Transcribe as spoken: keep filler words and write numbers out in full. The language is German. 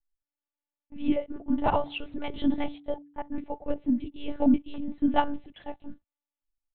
Wir im Unterausschuss Menschenrechte hatten vor kurzem die Ehre, mit Ihnen zusammenzutreffen.